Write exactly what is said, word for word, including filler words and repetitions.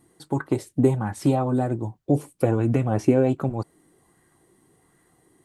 es porque es demasiado largo. Uf, pero es demasiado ahí como